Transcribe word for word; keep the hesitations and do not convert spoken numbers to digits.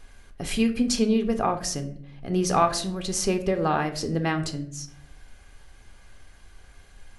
A few continued with oxen, and these oxen were to save their lives in the mountains.